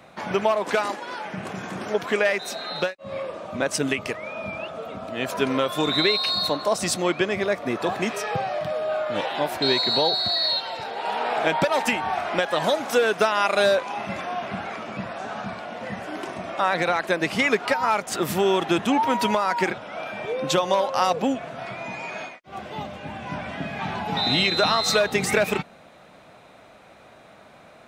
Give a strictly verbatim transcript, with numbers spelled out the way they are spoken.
De Marokkaan opgeleid bij... met zijn linker. Hij heeft hem vorige week fantastisch mooi binnengelegd. Nee, toch niet. Nee, afgeweken bal. En penalty met de hand uh, daar uh, aangeraakt. En de gele kaart voor de doelpuntenmaker Jamal Abou. Hier de aansluitingstreffer.